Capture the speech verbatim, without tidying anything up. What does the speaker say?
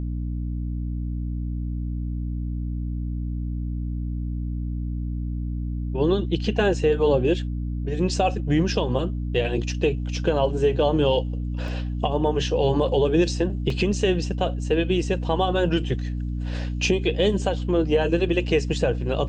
Bunun iki tane sebebi olabilir. Birincisi artık büyümüş olman. Yani küçükte küçükken aldığın zevki almıyor almamış olma, olabilirsin. İkinci sebebi ise, ta- sebebi ise tamamen Rütük. Çünkü en saçma yerleri bile kesmişler filmden.